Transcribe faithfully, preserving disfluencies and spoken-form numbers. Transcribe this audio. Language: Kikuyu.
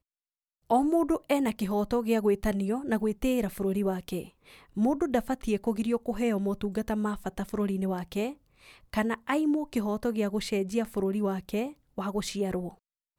O mundu ena kihoto gia gwitanio na gwitira bururi wake. Mundu ndabatie kugirio kuheo motungata ma bata bururi-ini wake kana aimwo kihoto gia gucenjia bururi wake wa guciarwo.